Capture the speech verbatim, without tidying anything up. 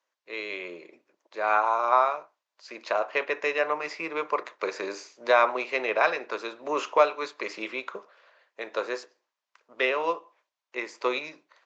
Eh, ya, si ChatGPT ya no me sirve porque pues es ya muy general, entonces busco algo específico. Entonces veo, estoy